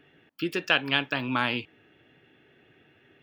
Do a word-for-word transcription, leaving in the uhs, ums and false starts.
พี่จะจัดงานแต่งใหม่